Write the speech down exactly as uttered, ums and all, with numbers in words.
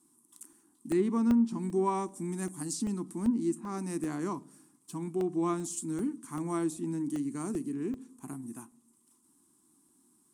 네이버는 정보와 국민의 관심이 높은 이 사안에 대하여 정보 보안 수준을 강화할 수 있는 계기가 되기를 바랍니다.